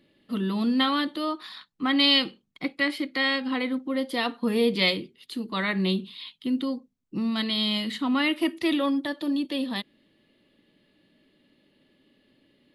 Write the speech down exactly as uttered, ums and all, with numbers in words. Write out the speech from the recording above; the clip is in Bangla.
লোন নেওয়া তো মানে একটা সেটা ঘাড়ের উপরে চাপ হয়ে যায়, কিছু করার নেই। কিন্তু উম, মানে সময়ের ক্ষেত্রে লোনটা তো নিতেই হয়।